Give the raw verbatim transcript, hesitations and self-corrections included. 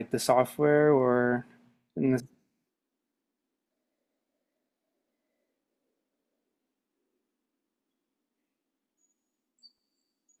the software or in the